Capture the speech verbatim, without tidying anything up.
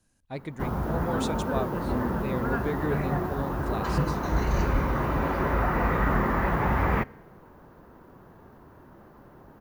I could drink four more such bottles. They are no bigger than cologne flasks.